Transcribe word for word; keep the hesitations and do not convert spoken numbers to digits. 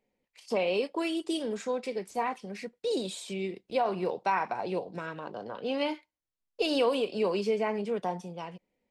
谁规定说这个家庭是必须要有爸爸有妈妈的呢？因为也有也有一些家庭就是单亲家庭。